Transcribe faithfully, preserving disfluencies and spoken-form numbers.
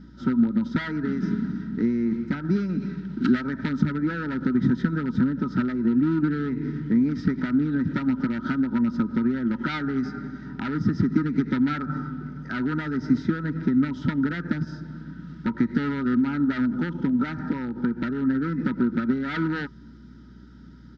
en Buenos Aires, eh, también la responsabilidad de la autorización de los eventos al aire libre. En ese camino estamos trabajando con las autoridades locales. A veces se tienen que tomar algunas decisiones que no son gratas, porque todo demanda un costo, un gasto. Preparé un evento, preparé algo.